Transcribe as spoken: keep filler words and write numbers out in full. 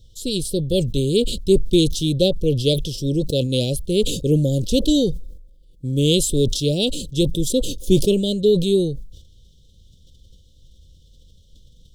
इस बड्डे ते पेचीदा प्रोजैक्ट शुरू करने आस्तै रोमांचत हो? में सोचेआ जे तुस फिक्रमंद होगेओ।